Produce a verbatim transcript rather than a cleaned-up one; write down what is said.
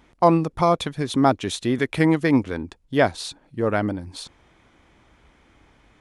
On the part of His Majesty the King of England, yes, Your Eminence.